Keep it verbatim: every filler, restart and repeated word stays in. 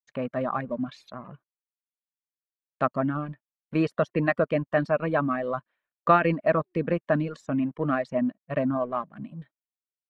ja aivomassaa. Takanaan, viistosti näkökenttänsä rajamailla, Kaarin erotti Britta Nilssonin punaisen Renault Lavanin.